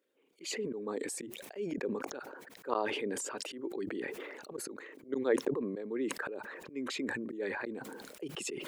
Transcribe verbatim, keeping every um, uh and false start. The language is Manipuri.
ꯏꯁꯩ ꯅꯣꯡꯃꯥꯏ ꯑꯁꯤ ꯑꯩꯒꯤꯗꯃꯛꯇ ꯀꯥ ꯍꯦꯟꯅ ꯁꯥꯊꯤꯕ ꯑꯣꯏꯕ ꯌꯥꯏ ꯑꯃꯁꯨꯡ ꯅꯨꯡꯉꯥꯏꯇꯕ ꯃꯦꯃꯣꯔꯤ ꯈꯔ ꯅꯤꯡꯁꯤꯡꯍꯟꯕ ꯌꯥꯏ ꯍꯥꯏꯅ ꯑꯩ ꯀꯤꯖꯩ꯫